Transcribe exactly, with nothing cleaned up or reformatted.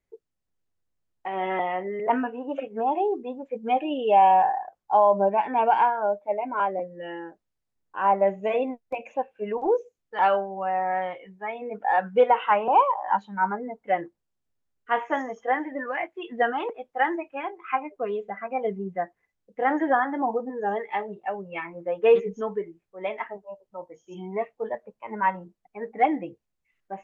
آه لما بيجي في دماغي بيجي في دماغي اه آه، بدأنا بقى كلام على ال... على ازاي نكسب فلوس، او آه ازاي نبقى بلا حياة عشان عملنا ترند. حاسة ان الترند دلوقتي، زمان الترند كان حاجة كويسة، حاجة لذيذة. الترند زمان ده موجود من زمان قوي قوي، يعني زي جايزة نوبل، فلان اخذ جايزة نوبل، الناس كلها بتتكلم عليه، كان ترندي. بس